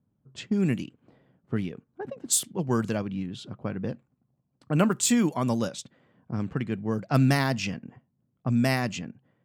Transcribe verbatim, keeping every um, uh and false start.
opportunity for you. I think that's a word that I would use uh, quite a bit. Uh, number two on the list, um, pretty good word, imagine. Imagine.